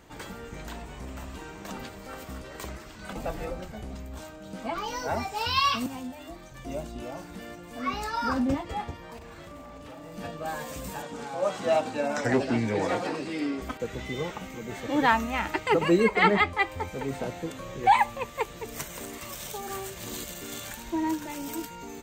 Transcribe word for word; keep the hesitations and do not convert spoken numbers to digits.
Sampai udah kan? Ya? Hah? Ini aja. Iya, siap. Ayo. Berat ya? Oh, siap, siap. Kayak punya mana? Satu kilo lebih satu. Kurangnya. Lebih, lebih satu. Ya.